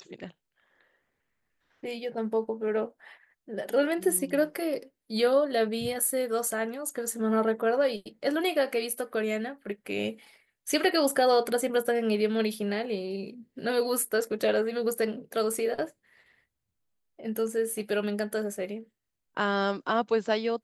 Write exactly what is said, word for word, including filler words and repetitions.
final. Sí, yo tampoco, pero la- realmente sí creo que yo la vi hace dos años, creo si mal no recuerdo, y es la única que he visto coreana porque siempre que he buscado otras siempre están en idioma original y no me gusta escuchar así, me gustan traducidas. Entonces sí, pero me encanta esa serie. Ah, ah, pues hay